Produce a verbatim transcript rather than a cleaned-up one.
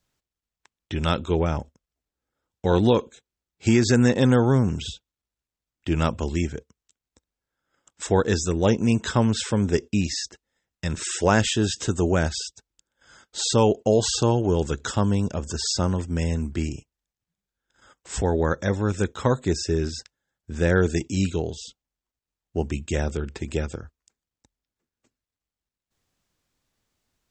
Do not go out. Or look, he is in the inner rooms. Do not believe it. For as the lightning comes from the east and flashes to the west, so also will the coming of the Son of Man be. For wherever the carcass is, there the eagles will be gathered together.